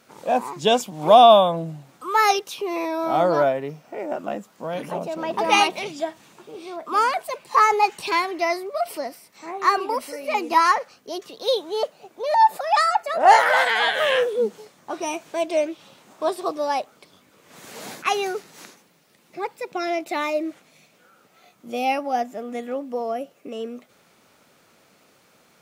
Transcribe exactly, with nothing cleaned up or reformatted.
That's just wrong. My turn. Alrighty. Hey, that light's bright. My turn, my turn, okay. My Once upon a time, there's Rufus. Um, Rufus the dog used to eat me. Okay, my turn. Let's hold the light. I do. Once upon a time, there was a little boy named